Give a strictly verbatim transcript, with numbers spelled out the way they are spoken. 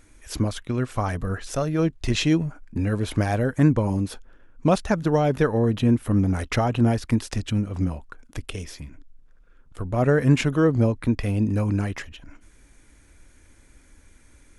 its muscular fiber, cellular tissue, nervous matter, and bones must have derived their origin from the nitrogenized constituent of milk, the casein. For butter and sugar of milk contain no nitrogen.